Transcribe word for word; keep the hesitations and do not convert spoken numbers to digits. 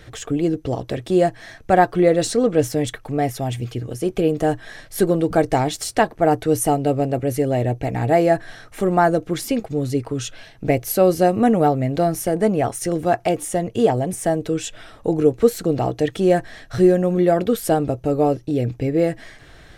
escolhido pela autarquia para acolher as celebrações que começam às vinte e duas e trinta. Segundo o cartaz, destaque para a atuação da banda brasileira Pé na Areia, formada por cinco músicos: Beto Souza, Manuel Mendonça, Daniel Silva, Edson e Alan Santos. O grupo, segundo a autarquia, reúne o melhor do samba, pagode e M P B,